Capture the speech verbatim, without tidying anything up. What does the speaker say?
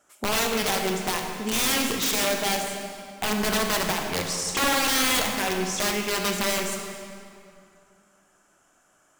Before we dive into that, please share with us a little bit about your story, how you started your business.